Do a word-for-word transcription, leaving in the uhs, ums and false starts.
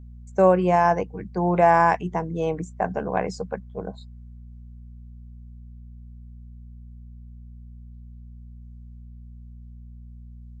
historia, de cultura y también visitando lugares súper chulos.